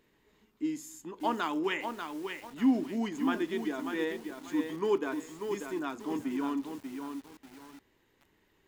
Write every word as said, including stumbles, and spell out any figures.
is unaware, unaware. You who is managing the affair should know that this thing has gone beyond